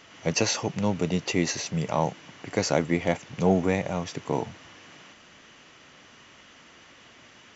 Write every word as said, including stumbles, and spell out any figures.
I just hope nobody chases me out because I will have nowhere else to go